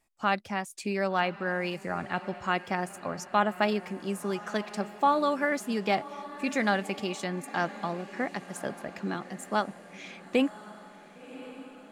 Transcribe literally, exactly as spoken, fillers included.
podcast to your library. If you're on Apple Podcasts or Spotify, you can easily click to follow her so you get future notifications of all of her episodes that come out as well. Thanks